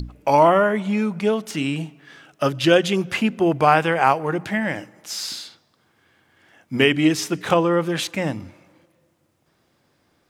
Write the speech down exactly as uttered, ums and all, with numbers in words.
Are you guilty of judging people by their outward appearance? Maybe it's the color of their skin.